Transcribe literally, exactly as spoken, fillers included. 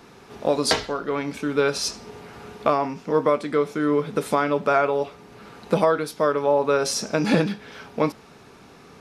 all the support going through this. Um, we're about to go through the final battle, the hardest part of all this, and then once